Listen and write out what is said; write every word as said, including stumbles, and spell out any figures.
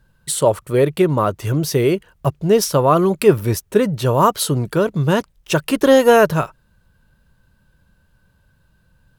Software के माध्यम से अपने सवालों के विस्तृत जवाब सुनकर मैं चकित रह गया था।